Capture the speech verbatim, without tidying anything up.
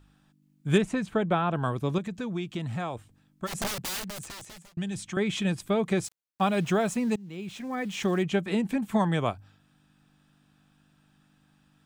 This is Fred Bodimer with a look at the week in health. President Biden says his administration is focused on addressing the nationwide shortage of infant formula.